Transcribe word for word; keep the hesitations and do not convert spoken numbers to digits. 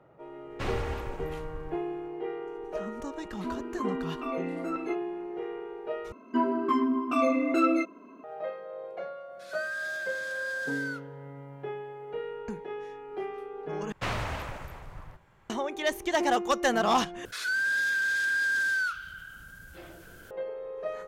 何度目か分かってんのか。俺本気で好きだから怒ってんだろ。